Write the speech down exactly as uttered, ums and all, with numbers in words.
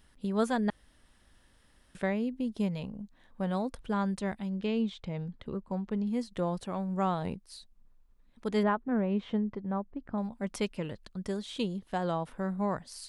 He was at the very beginning when old Planter engaged him to accompany his daughter on rides. But his admiration did not become articulate until she fell off her horse.